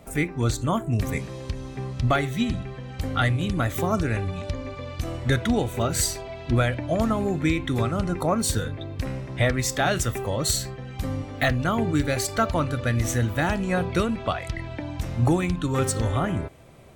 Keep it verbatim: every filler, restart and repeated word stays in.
traffic was not moving. By we, I mean my father and me. The two of us were on our way to another concert, Harry Styles of course, and now we were stuck on the Pennsylvania Turnpike, going towards Ohio.